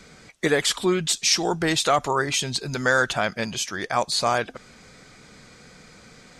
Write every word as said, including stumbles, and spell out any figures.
It excludes shore-based operations in the maritime industry outside